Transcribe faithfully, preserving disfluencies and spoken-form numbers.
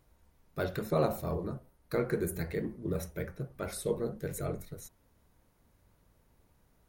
Pel que fa a la fauna, cal que destaquem un aspecte per sobre dels altres.